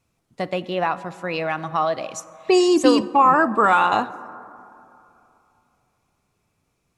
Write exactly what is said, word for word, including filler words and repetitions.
that they gave out for free around the holidays. Baby so, Barbara.